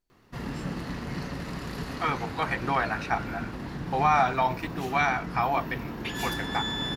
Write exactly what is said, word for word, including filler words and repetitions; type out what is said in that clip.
เออผมก็เห็นด้วยนะฉากนั้นเพราะว่าลองคิดดูว่าเขาอ่ะเป็นคนกำกับ